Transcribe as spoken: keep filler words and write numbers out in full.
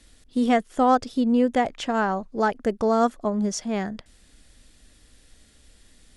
He had thought he knew that child like the glove on his hand.